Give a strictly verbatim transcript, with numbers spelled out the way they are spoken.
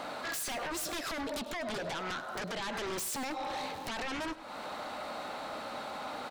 Sa uspjehom i pobjedama odradili smo parlament